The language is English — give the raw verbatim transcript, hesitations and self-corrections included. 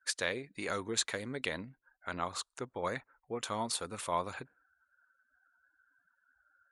Next day the ogress came again, and asked the boy what answer the father had.